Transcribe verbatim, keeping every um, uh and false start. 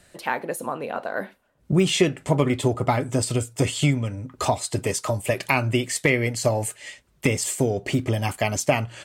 antagonism on the other. We should probably talk about the sort of the human cost of this conflict and the experience of this for people in Afghanistan.